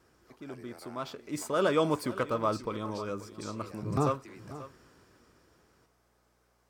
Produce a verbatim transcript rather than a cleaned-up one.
כאילו בעיצומה ש... ישראל היום הוציאו כתבה על פוליומוריה, אז כאילו אנחנו במצב...